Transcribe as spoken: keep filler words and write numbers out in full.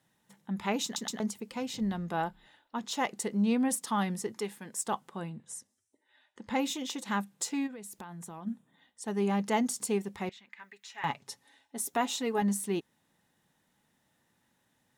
and patient identification number are checked at numerous times at different stop points. The patient should have two wristbands on, so the identity of the patient can be checked, especially when asleep.